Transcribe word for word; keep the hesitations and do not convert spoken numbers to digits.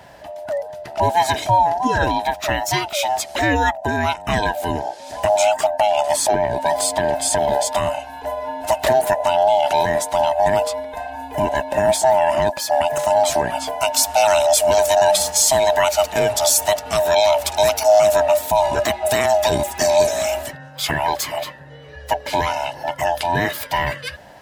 Well, there's a whole world of transactions powered by Elephant, and you could be the soul that starts someone's day. The comfort they need lasting at night, or the person who helps make things right. Experience one of the most celebrated artists that ever lived like never before at Van Gogh Alive. Childhood, the playing and laughter.